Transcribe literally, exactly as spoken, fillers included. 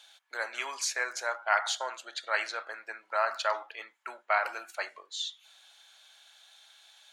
Granule cells have axons which rise up and then branch out in two parallel fibers.